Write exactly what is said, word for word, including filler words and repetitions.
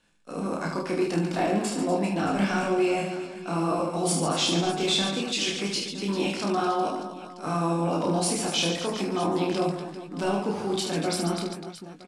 ako keby ten trend modných návrhárov je ozvlášňovať tie šaty, čiže keď by niekto mal, lebo nosí sa všetko, keď mal niekto veľkú chuť, treba na tú